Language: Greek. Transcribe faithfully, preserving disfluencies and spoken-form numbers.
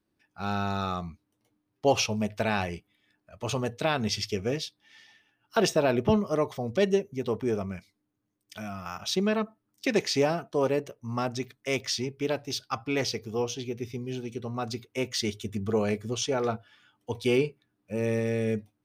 α, πόσο μετράει, πόσο μετράνε οι συσκευές. Αριστερά λοιπόν ROG Phone πέντε, για το οποίο είδαμε α, σήμερα, και δεξιά το Red Magic έξι. Πήρα τις απλές εκδόσεις, γιατί θυμίζω ότι και το Magic έξι έχει και την Pro έκδοση, αλλά οκ, okay, ε,